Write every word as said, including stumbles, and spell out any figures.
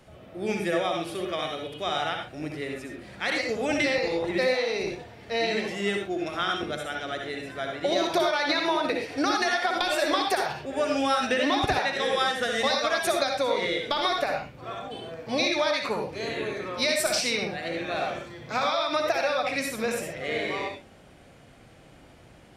wumvira wa musoro kabanza gutwara umugenzi we ari ubundi iyo ugiye ku muhanda ugasanga abagenzi babiri utoranyamo nde none reka mbaze mota ubona uwa mbere mota reka wazanye uretse gatoye bamota mwiri wariko Yesu ashimwe haba abamotari b'abakristo mese